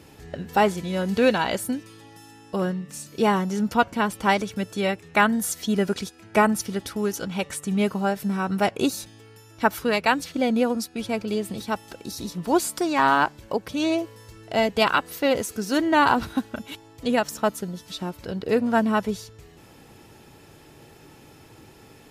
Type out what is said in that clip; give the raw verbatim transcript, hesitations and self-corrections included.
weiß ich nicht, einen Döner essen. Und ja, in diesem Podcast teile ich mit dir ganz viele, wirklich ganz viele Tools und Hacks, die mir geholfen haben, weil ich habe früher ganz viele Ernährungsbücher gelesen. Ich habe, ich, ich wusste ja, okay, äh, der Apfel ist gesünder, aber ich habe es trotzdem nicht geschafft. Und irgendwann habe ich